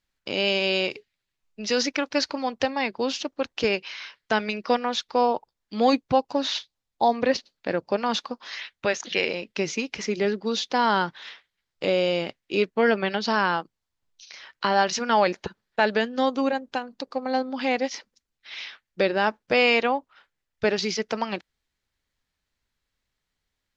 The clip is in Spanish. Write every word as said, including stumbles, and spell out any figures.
Eh, yo sí creo que es como un tema de gusto porque también conozco muy pocos hombres, pero conozco, pues que, que sí, que sí les gusta eh, ir por lo menos a, a darse una vuelta. Tal vez no duran tanto como las mujeres, ¿verdad? Pero, pero sí se toman el